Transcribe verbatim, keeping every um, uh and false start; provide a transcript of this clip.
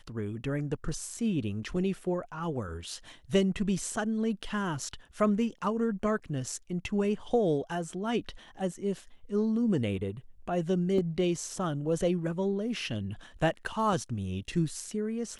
through during the preceding twenty-four hours, then to be suddenly cast from the outer darkness into a hole as light as if illuminated by the midday sun was a revelation that caused me to seriously